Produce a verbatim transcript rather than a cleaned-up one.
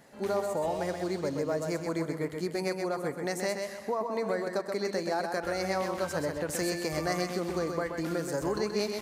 पूरा फॉर्म है, पूरी बल्लेबाजी है, पूरी विकेट कीपिंग है, पूरा फिटनेस है, वो अपनी वर्ल्ड कप के लिए तैयार कर रहे हैं और उनका सेलेक्टर से ये कहना है कि उनको एक बार टीम में ज़रूर देखें।